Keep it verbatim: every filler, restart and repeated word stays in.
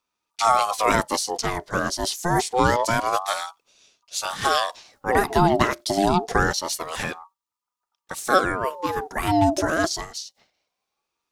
carrying throughout this entire process. First we did it again. So hey, we're not going back to the old process that we had before. We have a brand new process.